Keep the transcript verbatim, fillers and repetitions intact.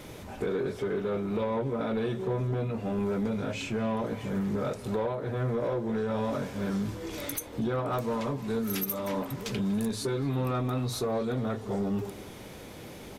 برئت إلى الله عليكم منهم ومن أشيائهم وأتباعهم وأوليائهم يا أبا عبد الله إني سلم لمن سالمكم